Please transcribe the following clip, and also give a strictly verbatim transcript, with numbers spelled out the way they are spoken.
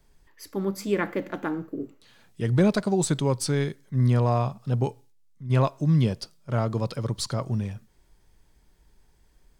s pomocí raket a tanků. Jak by na takovou situaci měla nebo měla umět reagovat Evropská unie?